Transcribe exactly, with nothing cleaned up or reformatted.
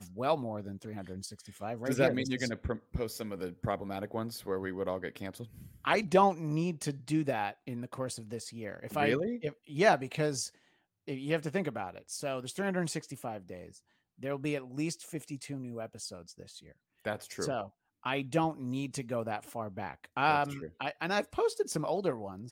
well more than three hundred sixty-five. Right? Does that here. mean you're going to pr- post some of the problematic ones where we would all get canceled? I don't need to do that in the course of this year. If really? I, if, yeah, because you have to think about it. So there's three hundred sixty-five days. There will be at least fifty-two new episodes this year. That's true. So I don't need to go that far back. Um, I, and I've posted some older ones.